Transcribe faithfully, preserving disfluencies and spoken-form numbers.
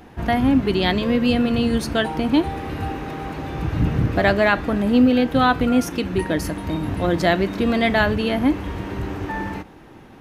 है, बिरयानी में भी हम इन्हें यूज़ करते हैं, पर अगर आपको नहीं मिले तो आप इन्हें स्किप भी कर सकते हैं। और जावित्री मैंने डाल दिया है।